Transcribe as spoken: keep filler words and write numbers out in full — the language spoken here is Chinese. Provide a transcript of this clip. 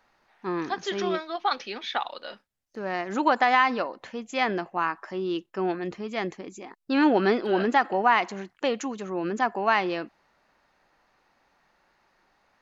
嗯，它其实中文歌放挺少的。对，如果大家有推荐的话，可以跟我们推荐推荐，因为我们我们在国外就是备注，就是我们在国外也